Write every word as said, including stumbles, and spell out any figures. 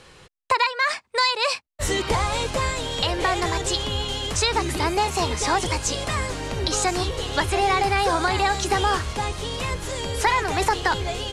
ただいまノエル。円盤の街、中学さんねん生の少女たち、一緒に忘れられない思い出を刻もう。空のメソッド。